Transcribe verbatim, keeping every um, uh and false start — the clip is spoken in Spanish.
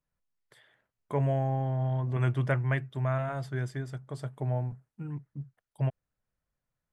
Como donde tú te armáis tu mazo y así, esas cosas como, mm, como